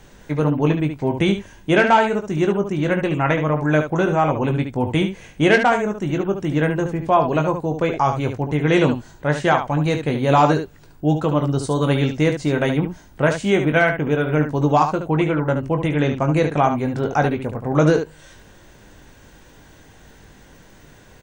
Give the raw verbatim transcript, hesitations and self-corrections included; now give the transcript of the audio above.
வரும் ஒலிம்பிக் போட்டி, இரண்டாயிரத்து இருபத்தி இரண்டில் நடைபெறவுள்ள குளிர்கால ஒலிம்பிக் போட்டி, இரண்டாயிரத்து இருபத்தி இரண்டு ஃபிஃபா உலகக்கோப்பை ஆகிய போட்டிகளிலும் ரஷ்யா பங்கேற்க இயலாது. ஊக்கமருந்து சோதனையில் தேர்ச்சியடையும் ரஷ்ய விளையாட்டு வீரர்கள் பொதுவாக கொடிகளுடன் போட்டிகளில் பங்கேற்கலாம் என்று அறிவிக்கப்பட்டுள்ளது.